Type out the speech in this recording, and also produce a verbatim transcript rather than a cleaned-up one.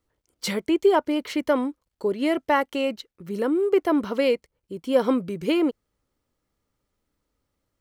झटिति अपेक्षितं कोरियर्प्याकेज् विलम्बितं भवेत् इति अहं बिभेमि।